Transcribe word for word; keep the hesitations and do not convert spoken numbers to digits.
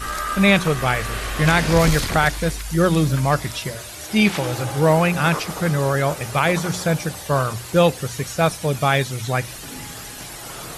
Financial advisor. If you're not growing your practice, you're losing market share. Stifel is a growing, entrepreneurial, advisor-centric firm built for successful advisors like